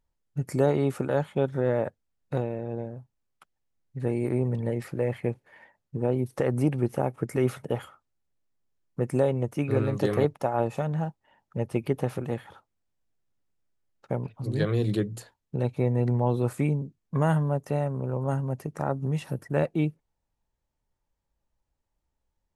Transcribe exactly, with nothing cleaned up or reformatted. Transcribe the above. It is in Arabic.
بتلاقي في الآخر آه آه، زي ايه بنلاقي في الآخر؟ زي التقدير بتاعك بتلاقيه في الآخر. بتلاقي النتيجة اللي مم، انت جميل. تعبت عشانها نتيجتها في الآخر. فاهم قصدي؟ جميل جدا. لكن الموظفين مهما تعمل ومهما تتعب مش هتلاقي